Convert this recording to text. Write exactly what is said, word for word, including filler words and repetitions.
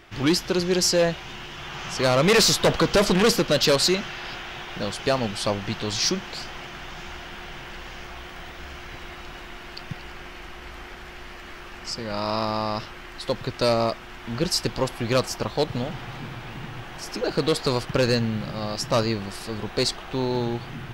Футболистът, разбира се. Сега Рамирес с топката. Футболистът на Челси. Не успя, много слабо би този шут. Сега с топката гърците просто играят страхотно. Стигнаха доста в преден а, стадий в европейското